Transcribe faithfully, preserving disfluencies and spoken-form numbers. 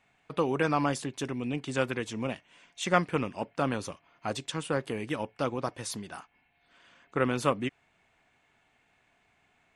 더 오래 남아있을지를 묻는 기자들의 질문에 시간표는 없다면서 아직 철수할 계획이 없다고 답했습니다. 그러면서 미